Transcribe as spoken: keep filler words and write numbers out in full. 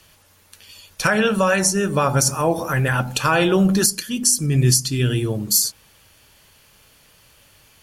Teilweise war es auch eine Abteilung des Kriegsministeriums.